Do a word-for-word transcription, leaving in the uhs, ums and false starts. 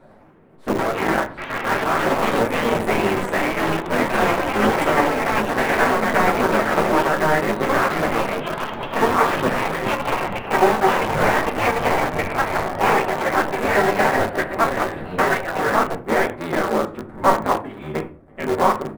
The idea was to promote healthy eating and welcome